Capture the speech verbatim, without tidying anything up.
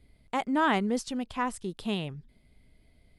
At nine, Mister McCaskey came.